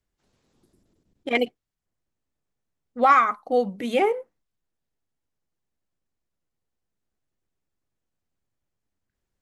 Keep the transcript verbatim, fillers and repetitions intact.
يعني وعكوبيان.